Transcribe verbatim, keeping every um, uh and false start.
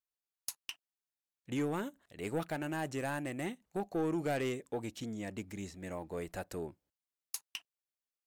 Riũa rĩgwakana na njĩra nene gũkũ ũrugarĩ ũgĩkinyia degrees mĩrongo ĩtatũ.